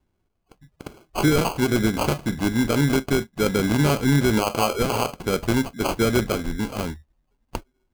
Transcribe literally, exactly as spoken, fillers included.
Zuerst wurde gesagt, die Süden, dann bitte der Berliner Innensenator Erhard Vertins, es werde dagegen ein.